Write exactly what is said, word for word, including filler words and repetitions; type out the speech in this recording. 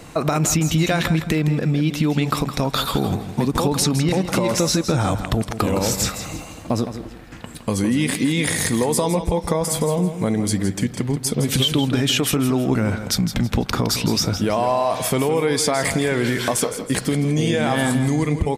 Wann sind die eigentlich mit dem Medium in Kontakt gekommen? Oder konsumieren die das überhaupt, Podcasts? Ja. Also, also ich, ich höre einmal Podcasts vor allem, wenn ich muss irgendwie Tüten putzen. Wie viele Stunden hast du schon verloren, um beim Podcast zu hören? Ja, verloren ist es eigentlich nie, weil ich, also ich tue nie yeah. einfach nur einen Podcast